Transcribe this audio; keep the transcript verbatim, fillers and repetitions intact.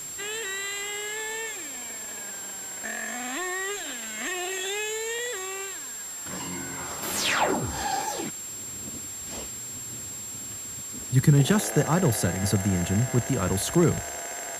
You can adjust the idle settings of the engine with the idle screw.